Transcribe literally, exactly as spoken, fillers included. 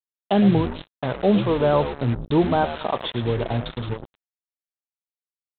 en moet er onverwijld een doelmatige actie worden uitgevoerd.